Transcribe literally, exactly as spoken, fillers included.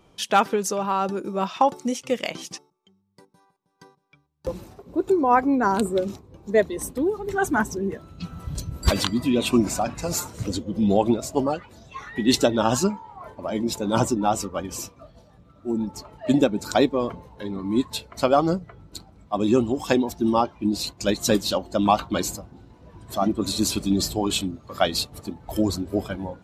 Staffel so habe, überhaupt nicht gerecht. Guten Morgen, Nase. Wer bist du und was machst du hier? Also wie du ja schon gesagt hast, also guten Morgen erst nochmal, bin ich der Nase, aber eigentlich der Nase Nase weiß. Und bin der Betreiber einer Met-Taverne, aber hier in Hochheim auf dem Markt bin ich gleichzeitig auch der Marktmeister. Verantwortlich ist für den historischen Bereich auf dem großen Hochheimer